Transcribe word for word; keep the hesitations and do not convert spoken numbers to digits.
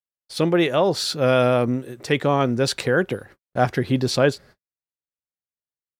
somebody else um, take on this character after he decides.